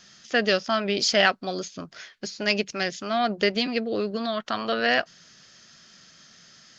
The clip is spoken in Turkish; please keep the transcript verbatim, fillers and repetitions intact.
hissediyorsan bir şey yapmalısın, üstüne gitmelisin ama dediğim gibi uygun ortamda ve